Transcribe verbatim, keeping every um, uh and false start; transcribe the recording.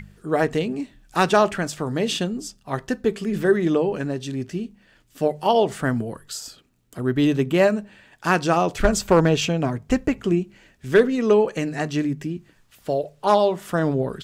Writing, agile transformations are typically very low in agility for all frameworks. I repeat it again, agile transformations are typically very low in agility for all frameworks.